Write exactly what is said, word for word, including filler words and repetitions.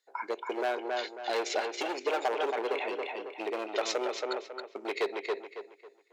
حاجات كلها هيف- هتيجي في بالك على طول الحاجات الحلوة اللي كانت بتحصل لك قبل كده.